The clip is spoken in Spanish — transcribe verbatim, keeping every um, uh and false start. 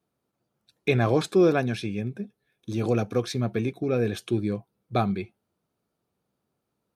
En agosto del año siguiente, llegó la próxima película del estudio, Bambi.